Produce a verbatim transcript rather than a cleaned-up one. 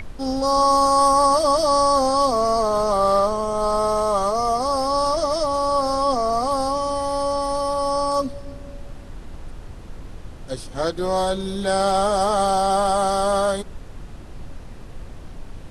الله أشهد أن لا